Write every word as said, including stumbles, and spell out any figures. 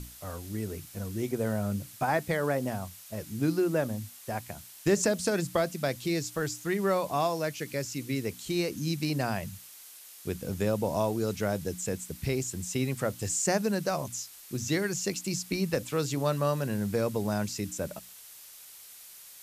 are really in a league of their own. Buy a pair right now at lululemon dot com. This episode is brought to you by Kia's first three-row all-electric S U V, the Kia E V nine, with available all-wheel drive that sets the pace and seating for up to seven adults, with zero to sixty speed that throws you one moment and available lounge seats that